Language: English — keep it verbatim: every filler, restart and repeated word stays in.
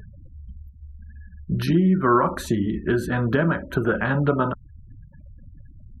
G. verreauxi is endemic to the Andaman